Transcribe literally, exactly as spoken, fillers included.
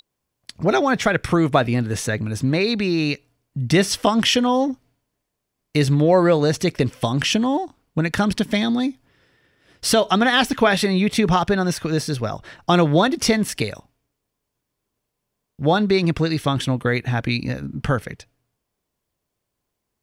what I want to try to prove by the end of this segment is maybe dysfunctional is more realistic than functional when it comes to family. So I'm going to ask the question, and you two hop in on this, this as well. On a one to ten scale, one being completely functional, great, happy, uh, perfect.